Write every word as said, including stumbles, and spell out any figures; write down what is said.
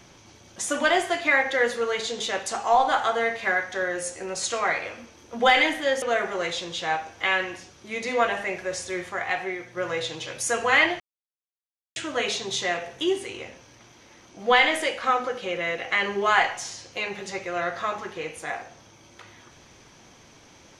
So what is the character's relationship to all the other characters in the story? When is this a relationship? And you do want to think this through for every relationship. So when is relationship easy? When is it complicated, and what in particular complicates it?